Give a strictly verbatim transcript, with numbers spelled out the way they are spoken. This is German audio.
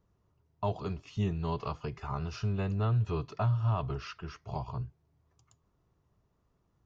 Auch in vielen nordafrikanischen Ländern wird Arabisch gesprochen.